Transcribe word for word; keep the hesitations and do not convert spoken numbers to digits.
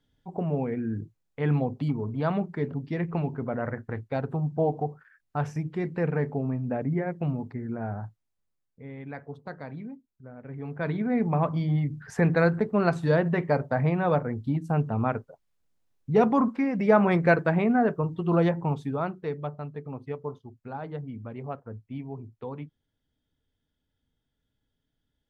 como el, el motivo. Digamos que tú quieres como que para refrescarte un poco, así que te recomendaría como que la, eh, la costa Caribe, la región Caribe, más- y centrarte con las ciudades de Cartagena, Barranquilla y Santa Marta. Ya porque, digamos, en Cartagena, de pronto tú lo hayas conocido antes, es bastante conocida por sus playas y varios atractivos históricos